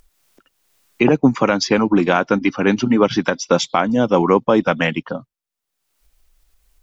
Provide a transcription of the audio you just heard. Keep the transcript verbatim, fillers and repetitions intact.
Era conferenciant obligat en diferents universitats d'Espanya, d'Europa i d'Amèrica.